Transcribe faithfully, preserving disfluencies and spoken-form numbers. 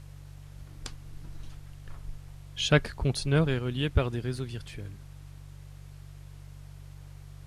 Chaque conteneur est relié par des réseaux virtuels.